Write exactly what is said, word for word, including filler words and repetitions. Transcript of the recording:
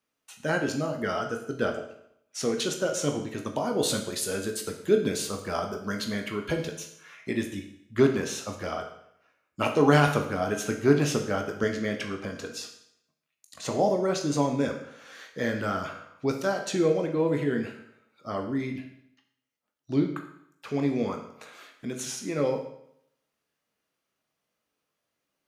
That is not God, that's the devil. So it's just that simple, because the Bible simply says it's the goodness of God that brings man to repentance. It is the goodness of God, not the wrath of God. It's the goodness of God that brings man to repentance. So all the rest is on them. And uh, with that too, I want to go over here and uh, read Luke twenty-one. And it's, you know,